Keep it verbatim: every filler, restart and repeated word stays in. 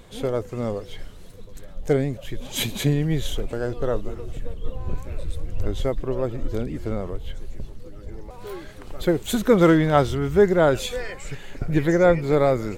Trzeba trenować. Trening czyni, czyni mistrza, taka jest prawda. Trzeba próbować i, ten, i trenować. Wszystko zrobił nas, żeby wygrać. Nie wygrałem dużo razy.